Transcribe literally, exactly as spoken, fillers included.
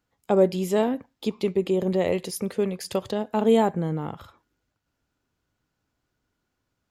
Aber dieser gibt dem Begehren der ältesten Königstochter Ariadne nach.